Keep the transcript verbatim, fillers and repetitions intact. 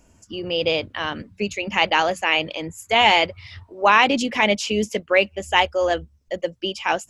you made it um, featuring Ty Dolla Sign instead. Why did you kind of choose to break the cycle of, of the Beach House